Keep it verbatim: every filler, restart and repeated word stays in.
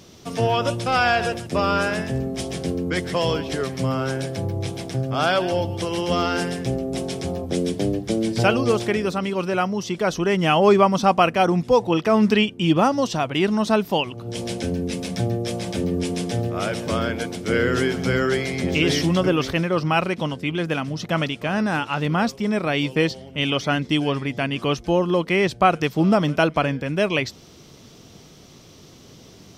For the tie that binds, because you're mine, I walk the line. Saludos queridos amigos de la música sureña, hoy vamos a aparcar un poco el country y vamos a abrirnos al folk. Es uno de los géneros más reconocibles de la música americana, además tiene raíces en los antiguos británicos, por lo que es parte fundamental para entender la historia